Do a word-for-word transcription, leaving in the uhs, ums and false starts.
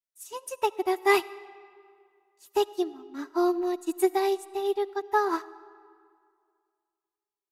信じてください。奇跡も魔法も実在していることを。